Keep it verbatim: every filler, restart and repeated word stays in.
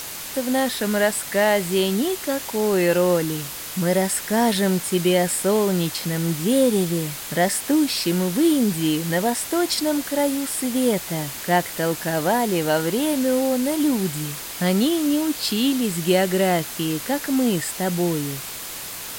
В нашем рассказе никакой роли. Мы расскажем тебе о солнечном дереве, растущем в Индии на восточном краю света, как толковали во время оно люди. Они не учились географии, как мы с тобою.